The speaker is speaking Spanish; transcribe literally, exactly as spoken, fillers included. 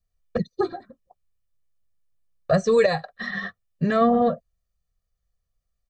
Basura. No,